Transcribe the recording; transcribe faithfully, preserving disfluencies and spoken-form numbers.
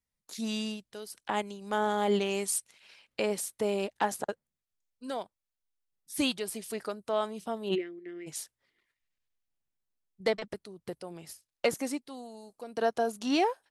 Quitos, animales, este, hasta, no, sí, yo sí fui con toda mi familia una vez. De Pepe tú te tomes. Es que si tú contratas guía,